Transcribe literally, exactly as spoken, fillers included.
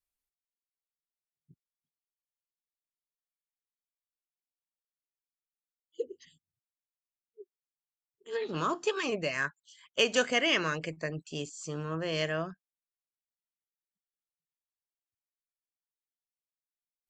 Mm, ottima idea. E giocheremo anche tantissimo, vero?